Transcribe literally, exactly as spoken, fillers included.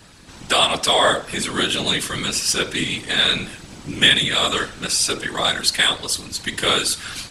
Donna Tartt, he's originally from Mississippi, and many other Mississippi writers, countless ones, because